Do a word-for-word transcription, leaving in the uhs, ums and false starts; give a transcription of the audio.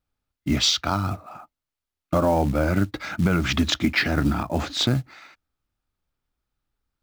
je skála. Robert byl vždycky černá ovce